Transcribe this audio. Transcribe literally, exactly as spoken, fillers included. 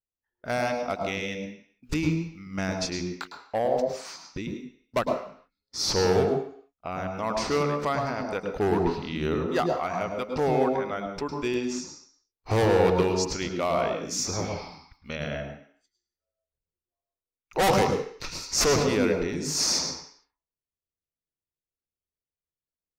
and again the magic of the button. So I'm not sure if I have that code here. Yeah, I have the code and I'll put this. Oh, those three guys. Oh, man. Okay, so here it is.